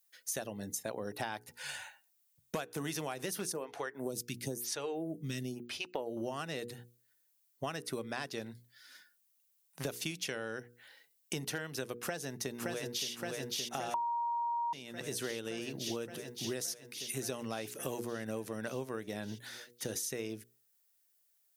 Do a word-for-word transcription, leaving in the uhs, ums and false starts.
settlements that were attacked. But the reason why this was so important was because so many people wanted wanted to imagine the future in terms of a present in present, which, in present, which in uh, an Israeli would risk his own life over and over and over again to save